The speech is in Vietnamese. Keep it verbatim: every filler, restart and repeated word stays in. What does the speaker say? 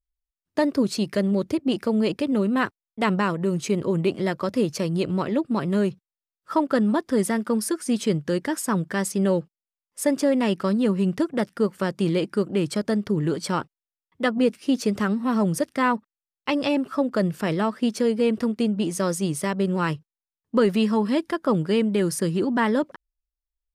Tân thủ chỉ cần một thiết bị công nghệ kết nối mạng, đảm bảo đường truyền ổn định là có thể trải nghiệm mọi lúc mọi nơi. Không cần mất thời gian công sức di chuyển tới các sòng casino. Sân chơi này có nhiều hình thức đặt cược và tỷ lệ cược để cho tân thủ lựa chọn. Đặc biệt khi chiến thắng hoa hồng rất cao, anh em không cần phải lo khi chơi game thông tin bị rò rỉ ra bên ngoài. Bởi vì hầu hết các cổng game đều sở hữu ba lớp